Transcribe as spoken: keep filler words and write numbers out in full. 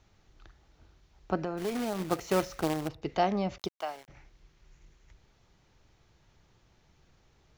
подавление боксерского воспитания в китае